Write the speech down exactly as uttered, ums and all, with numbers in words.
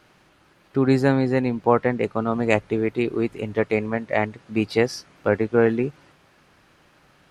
Tourism is an important economic activity with entertainment and beaches, particularly